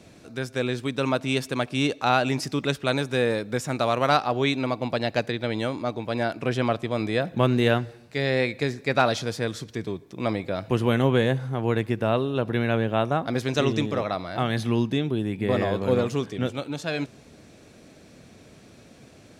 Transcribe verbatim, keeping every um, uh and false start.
Des de les vuit del matí estem aquí a l'Institut Les Planes de, de Santa Bàrbara. Avui no m'acompanya Caterina Minyó, m'acompanya Roger Martí, bon dia. Bon dia. Què, què, què tal això de ser el substitut, una mica? Doncs pues bueno, bé, a veure què tal, la primera vegada. A més, vens a l'últim I... programa, eh? A més, l'últim, vull dir que... Bueno, bueno, o dels últims, no, no, no sabem...